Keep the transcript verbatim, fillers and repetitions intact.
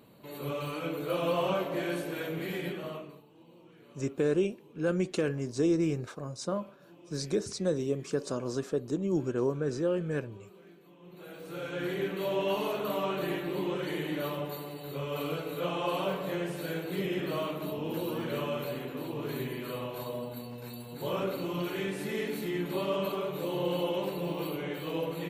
Di Paris, l'amicale n Yizzayriyen n Fransa tezga tettnadi amek ad terreẓ ifadden i ugraw amaziɣ imir-nni.